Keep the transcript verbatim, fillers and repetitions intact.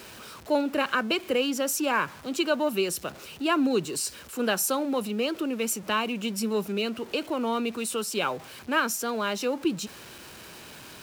contra a B três S A, antiga Bovespa, e a Moody's, Fundação Movimento Universitário de Desenvolvimento Econômico e Social. Na ação, a AGU pediu